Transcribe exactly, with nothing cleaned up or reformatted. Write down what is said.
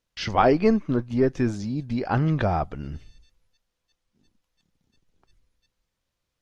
Schweigend notierte sie die Angaben.